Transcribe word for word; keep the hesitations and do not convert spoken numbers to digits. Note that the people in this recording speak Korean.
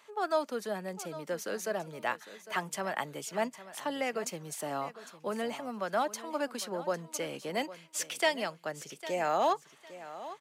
번호 도전하는 재미도 쏠쏠합니다. 당첨은 안 되지만 설레고 재밌어요. 오늘 행운번호 천구백구십오 번째에게는 스키장 이용권 드릴게요.